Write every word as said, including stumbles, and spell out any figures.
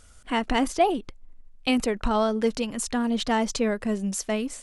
Half past eight, answered Paula, lifting astonished eyes to her cousin's face.